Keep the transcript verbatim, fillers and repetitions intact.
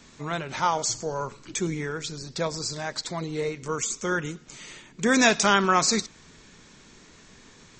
rented house for two years, as it tells us in Acts twenty-eight, verse thirty. During that time, around sixty